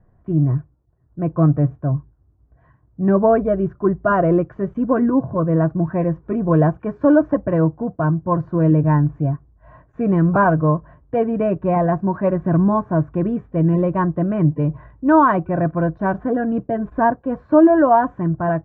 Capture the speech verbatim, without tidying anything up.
Tina me contestó. No voy a disculpar el excesivo lujo de las mujeres frívolas que solo se preocupan por su elegancia. Sin embargo, te diré que a las mujeres hermosas que visten elegantemente no hay que reprochárselo ni pensar que solo lo hacen para